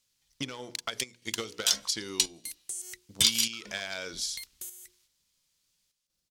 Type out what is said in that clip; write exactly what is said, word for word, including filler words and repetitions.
you know, I think it goes back to we as